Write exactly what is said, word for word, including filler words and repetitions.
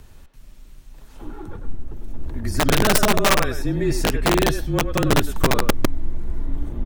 Gezmen-as aḍar-is imi yesserka-as-d waṭṭan n usekkeṛ.